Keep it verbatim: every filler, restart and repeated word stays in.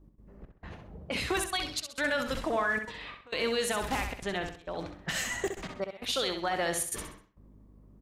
It was like Children of the Corn. It was alpacas in a field. They actually let us